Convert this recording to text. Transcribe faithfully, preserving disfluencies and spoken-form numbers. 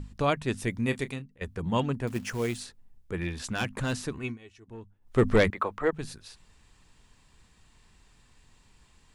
Thought is significant at the moment of a choice, but it is not constantly measurable for practical purposes.